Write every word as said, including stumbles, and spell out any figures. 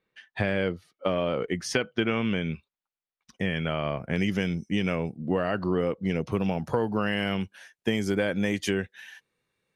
have uh, accepted them and and uh, and even, you know, where I grew up, you know, put them on program, things of that nature.